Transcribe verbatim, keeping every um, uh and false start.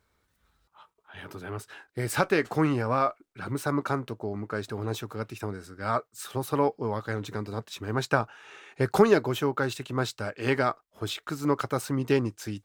ありがとうございます。えーさて今夜はラムサム監督をお迎えしてお話を伺ってきたのですが、そろそろお別れの時間となってしまいました。えー今夜ご紹介してきました映画星屑の片隅でについ